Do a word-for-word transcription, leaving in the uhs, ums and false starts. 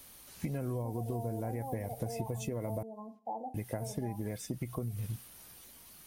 fino al luogo dove all'aria aperta si faceva la barbarie delle casse dei diversi picconieri.